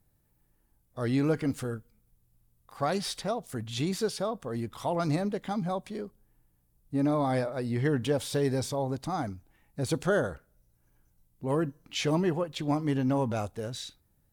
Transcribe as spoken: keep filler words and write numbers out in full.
Are you looking for Christ's help, for Jesus' help? Are you calling him to come help you? You know, I, I you hear Jeff say this all the time as a prayer. Lord, show me what you want me to know about this.